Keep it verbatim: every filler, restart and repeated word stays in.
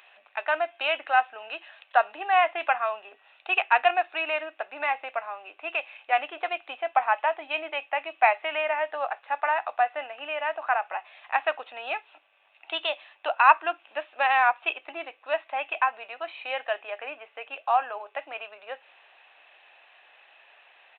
अगर मैं paid class लूंगी तब भी मैं ऐसे ही पढ़ाऊंगी, ठीक है। अगर मैं फ्री ले रही हूँ तब भी मैं ऐसे ही पढ़ाऊंगी, ठीक है। यानी कि जब एक टीचर पढ़ाता है तो ये नहीं देखता कि पैसे ले रहा है तो अच्छा पढ़ाए और पैसे नहीं ले रहा है तो खराब पढ़ाए, ऐसा कुछ नहीं है, ठीक है। तो आप लोग बस आपसे इतनी रिक्वेस्ट है कि आप वीडियो को शेयर कर दिया करिए जिससे कि और लोगों तक मेरी वीडियो